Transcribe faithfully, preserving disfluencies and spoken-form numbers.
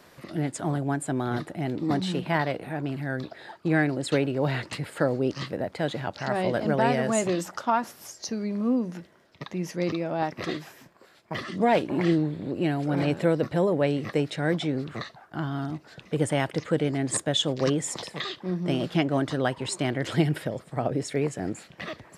and it's only once a month. And once mm-hmm. she had it, I mean, her urine was radioactive for a week. That tells you how powerful right. it and really is. And by the way, there's costs to remove these radioactive. Right. You you know, when they throw the pill away, they charge you uh, because they have to put it in a special waste mm-hmm. thing. It can't go into like your standard landfill for obvious reasons.